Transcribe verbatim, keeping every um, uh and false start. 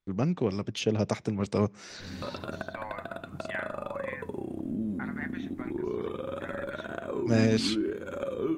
البنك ولا بتشيلها تحت المرتبة؟ بص هو بص يعني هو ايه، انا ما بحبش البنك الصراحه، يعني ما بحبش.